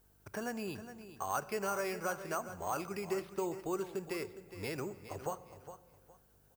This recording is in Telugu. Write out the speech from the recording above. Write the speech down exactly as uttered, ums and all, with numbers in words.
కథలని ఆర్కే నారాయణ రాసిన మాల్గుడి డేస్ తో పోలుస్తుంటే నేను అవ్వ